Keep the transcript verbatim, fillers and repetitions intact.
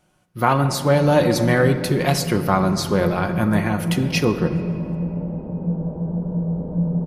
Valenzuela is married to Esther Valenzuela and they have two children.